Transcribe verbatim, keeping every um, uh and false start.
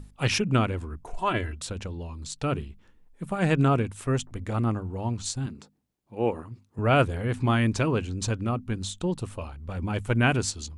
I should not have required such a long study if I had not at first begun on a wrong scent, or, rather, if my intelligence had not been stultified by my fanaticism.